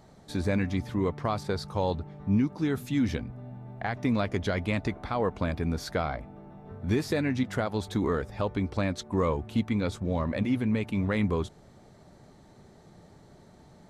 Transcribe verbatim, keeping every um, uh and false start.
produces energy through a process called nuclear fusion, acting like a gigantic power plant in the sky. This energy travels to Earth, helping plants grow, keeping us warm, and even making rainbows.